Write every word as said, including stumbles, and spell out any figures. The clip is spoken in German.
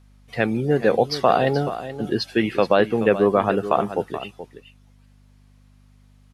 Termine der Ortsvereine und ist für die Verwaltung der Bürgerhalle verantwortlich.